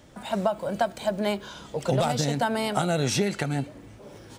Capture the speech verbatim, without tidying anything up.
بحبك وانت بتحبني وكل شيء تمام. انا رجال كمان